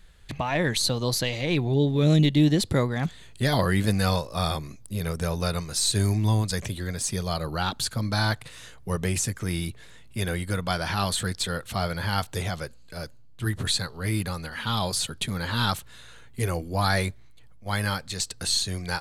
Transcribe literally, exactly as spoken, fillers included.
buyers, so they'll say, hey, we're willing to do this program. Yeah, or even they'll, um, you know, they'll let them assume loans. I think you're going to see a lot of wraps come back where basically, you know, you go to buy the house, rates are at five and a half. They have a, a three percent rate on their house or two and a half. You know, why, why not just assume that